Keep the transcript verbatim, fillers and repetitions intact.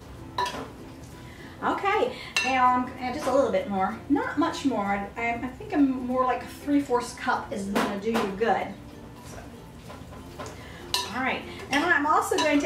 Okay, now I'm going to add just a little bit more. Not much more. I, I think I'm more like a three-fourths cup is going to do you good. So. All right, and I'm also going to